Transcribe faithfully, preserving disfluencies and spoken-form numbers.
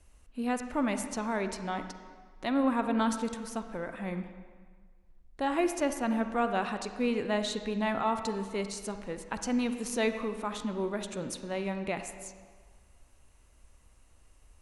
He has promised to hurry tonight. Then we will have a nice little supper at home. The hostess and her brother had agreed that there should be no after-the-theatre suppers at any of the so-called fashionable restaurants for their young guests.